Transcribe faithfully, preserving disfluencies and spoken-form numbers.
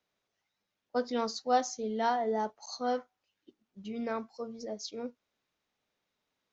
Quoi qu'il en soit, c'est là la preuve d'une improvisation.